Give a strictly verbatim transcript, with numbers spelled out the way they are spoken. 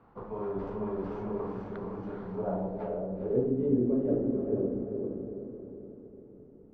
Да, да, это деньги понятно.